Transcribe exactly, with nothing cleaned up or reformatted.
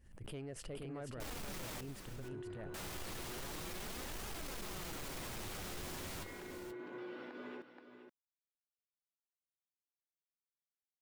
The king is taking king my breath. It means to put him to death.